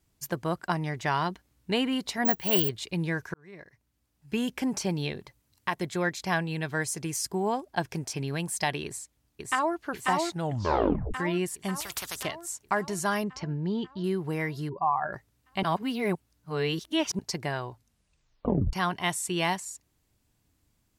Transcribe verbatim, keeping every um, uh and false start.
the book on your job, maybe turn a page in your career. Be continued at the Georgetown University School of Continuing Studies. Our professional degrees and certificates are designed to meet you where you are and all we are to go. Georgetown S C S